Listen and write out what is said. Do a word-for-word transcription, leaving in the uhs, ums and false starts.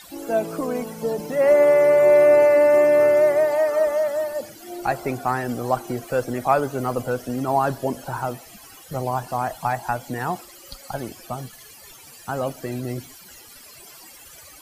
the creek, the dead. I think I am the luckiest person. If I was another person, you know, I'd want to have the life I, I have now. I think it's fun. I love being me.